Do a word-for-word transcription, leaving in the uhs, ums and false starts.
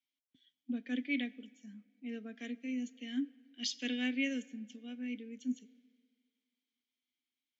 Bakarka irakurtzea edo bakarka idaztea aspergarria edo zentzugabea iruditzen zait.